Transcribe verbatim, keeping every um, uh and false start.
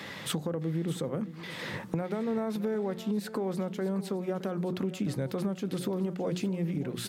Są choroby wirusowe. Nadano nazwę łacińską oznaczającą jad albo truciznę, to znaczy dosłownie po łacinie wirus.